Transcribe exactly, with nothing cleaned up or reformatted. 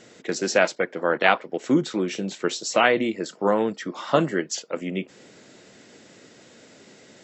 because this aspect of our adaptable food solutions for society has grown to hundreds of unique